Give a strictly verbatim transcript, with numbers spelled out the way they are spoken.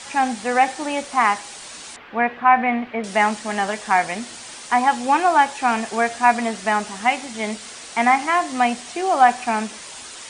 electrons directly attached where carbon is bound to another carbon. I have one electron where carbon is bound to hydrogen, and I have my two electrons